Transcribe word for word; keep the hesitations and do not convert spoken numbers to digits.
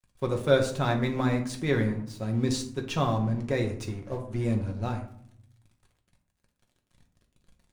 For the first time in my experience, I missed the charm and gaiety of Vienna life.